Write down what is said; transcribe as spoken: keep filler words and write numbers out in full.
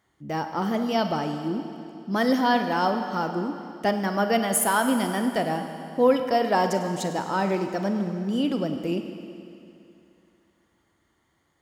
the ಅಹಲ್ಯಾಬಾಯಿಯು Malhar Rao ಹಾಗೂ ತನ್ನ ಮಗನ ಸಾವಿನ ನಂತರ ಹೋಳ್ಕರ್ ರಾಜವಂಶದ ಆಡಳಿತವನ್ನು ನೀಡುವಂತೆ